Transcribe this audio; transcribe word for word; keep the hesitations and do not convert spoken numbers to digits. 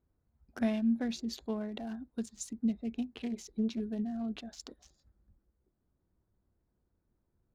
Graham versus Florida was a significant case in juvenile justice.